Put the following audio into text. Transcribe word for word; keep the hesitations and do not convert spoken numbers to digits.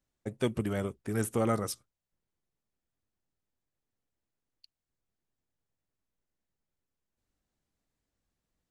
Exacto, el primero, tienes toda la razón.